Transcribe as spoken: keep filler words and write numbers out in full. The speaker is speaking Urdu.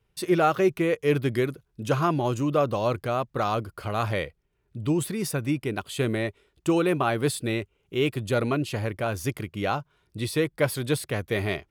اس علاقے کے ارد گرد جہاں موجودہ دور کا پراگ کھڑا ہے، دوسری صدی کے نقشے میں ٹولےمائیوس نے ایک جرمن شہر کا ذکر کیا جسے کسرجس کہتے ہیں۔